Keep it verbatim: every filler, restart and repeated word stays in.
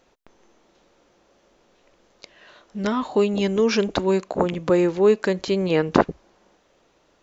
нахуй не нужен твой конь боевой континент